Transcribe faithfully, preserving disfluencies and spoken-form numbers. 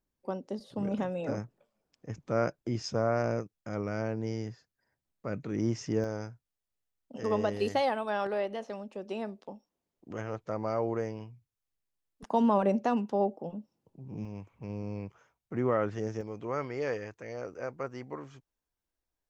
¿Cuántos son mis Mira, amigos? está, está Isaac, Alanis, Patricia, Con Patricia eh, ya no me hablo desde hace mucho tiempo. bueno, está Mauren. Con Maureen tampoco. Ujú. Pero igual siguen siendo tus amigas, ellas están para ti por,